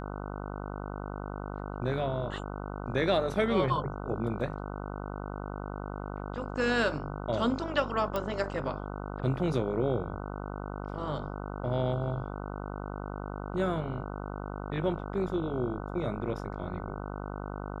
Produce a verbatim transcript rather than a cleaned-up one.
내가 내가 아는 설빙 메뉴가 어, 없는데. 조금 어, 전통적으로 한번 생각해봐. 전통적으로 어, 어 그냥 일반 팥빙수도 콩이 안 들어갔으니까 아니고.